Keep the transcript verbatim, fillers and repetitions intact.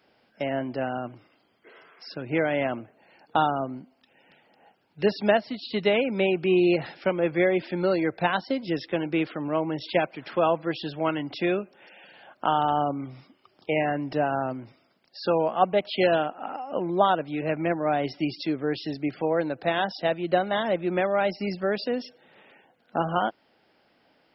And um, so here I am. Um, this message today may be from a very familiar passage. It's going to be from Romans chapter twelve, verses one and two. Um, and um, so I'll bet you a lot of you have memorized these two verses before in the past. Have you done that? Have you memorized these verses? Uh-huh.